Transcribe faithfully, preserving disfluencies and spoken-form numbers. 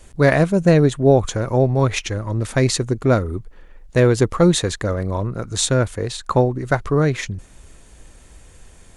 Wherever there is water or moisture on the face of the globe, there is a process going on at the surface called evaporation.